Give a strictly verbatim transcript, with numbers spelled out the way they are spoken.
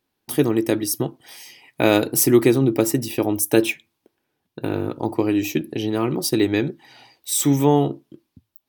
entrer dans l'établissement, euh, c'est l'occasion de passer différentes statues euh, en Corée du Sud. Généralement, c'est les mêmes. Souvent,